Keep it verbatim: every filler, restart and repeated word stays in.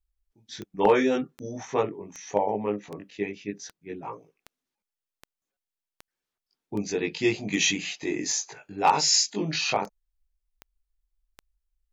um zu neuen Ufern und Formen von Kirche zu gelangen. Unsere Kirchengeschichte ist Last und Schatten